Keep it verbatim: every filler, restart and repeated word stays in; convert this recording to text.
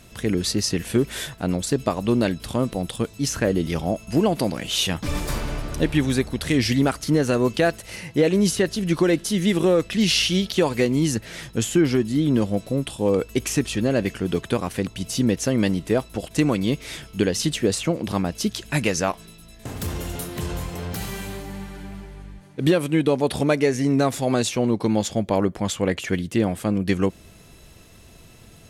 après le cessez-le-feu annoncé par Donald Trump entre Israël et l'Iran. Vous l'entendrez. Et puis vous écouterez Julie Martinez, avocate, et à l'initiative du collectif Vivre Clichy qui organise ce jeudi une rencontre exceptionnelle avec le docteur Raphaël Pitti, médecin humanitaire, pour témoigner de la situation dramatique à Gaza. Bienvenue dans votre magazine d'information. Nous commencerons par le point sur l'actualité et enfin nous développons